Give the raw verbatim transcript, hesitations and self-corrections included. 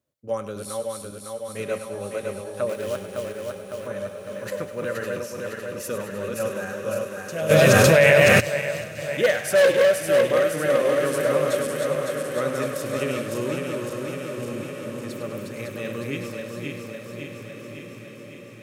Wanda's Wanda's made up world of television planet, whatever it is. I still don't really know that. But television planet. Yeah. So yes, so Mark Ruffalo runs into Jimmy Blue. He's from those Ant-Man movies.